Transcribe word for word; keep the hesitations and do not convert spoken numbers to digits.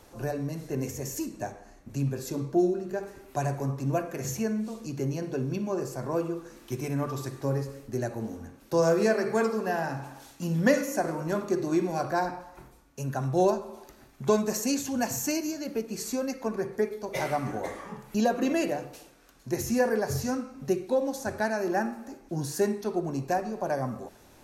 realmente necesita de inversión pública para continuar creciendo y teniendo el mismo desarrollo que tienen otros sectores de la comuna. Todavía recuerdo una inmensa reunión que tuvimos acá en Gamboa, donde se hizo una serie de peticiones con respecto a Gamboa. Y la primera decía relación de cómo sacar adelante un centro comunitario para Gamboa.